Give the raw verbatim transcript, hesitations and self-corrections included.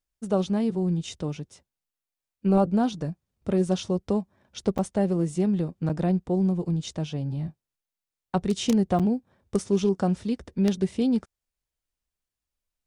должна его уничтожить. Но однажды произошло то, что поставило Землю на грань полного уничтожения. А причиной тому послужил конфликт между Фениксом